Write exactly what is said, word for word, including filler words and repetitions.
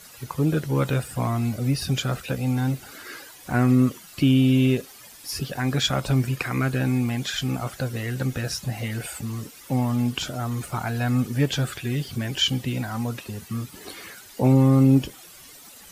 gegründet wurde von WissenschaftlerInnen, ähm, die sich angeschaut haben, wie kann man den Menschen auf der Welt am besten helfen und ähm, vor allem wirtschaftlich Menschen, die in Armut leben. Und